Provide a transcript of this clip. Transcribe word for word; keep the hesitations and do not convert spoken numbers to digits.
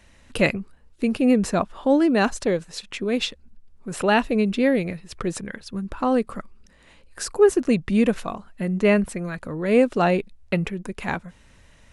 Kang, thinking himself wholly master of the situation, was laughing and jeering at his prisoners when Polychrome, exquisitely beautiful and dancing like a ray of light, entered the cavern.